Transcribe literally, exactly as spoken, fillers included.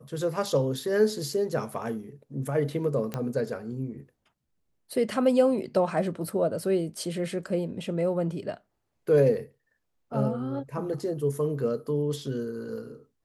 就是他首先是先讲法语，你法语听不懂，他们再讲英语。所以他们英语都还是不错的，所以其实是可以是没有问题的。对，呃，啊。他们的建筑风格都是